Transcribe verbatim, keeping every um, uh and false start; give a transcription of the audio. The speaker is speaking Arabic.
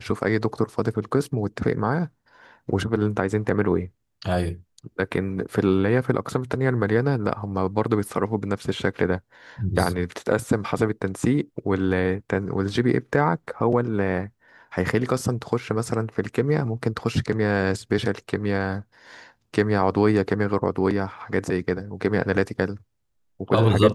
شوف اي دكتور فاضي في القسم واتفق معاه، وشوف اللي انت عايزين تعملوا ايه. ايوه. لكن في اللي هي في الاقسام التانية المليانة، لا هم برضه بيتصرفوا بنفس الشكل ده. يعني بالظبط. بتتقسم حسب التنسيق، والتن... والجي بي اي بتاعك هو اللي هيخليك اصلا تخش مثلا في الكيمياء. ممكن تخش كيمياء سبيشال، كيمياء كيمياء عضوية، كيمياء غير عضوية، حاجات زي كده، وكيمياء اناليتيكال، وكل اه الحاجات بالظبط.